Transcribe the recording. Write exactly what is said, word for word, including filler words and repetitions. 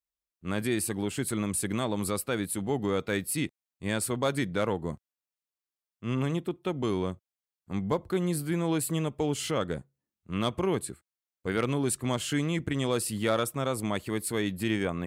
надеясь оглушительным сигналом заставить убогую отойти и освободить дорогу. Но не тут-то было. Бабка не сдвинулась ни на полшага. Напротив, повернулась к машине и принялась яростно размахивать своей деревянной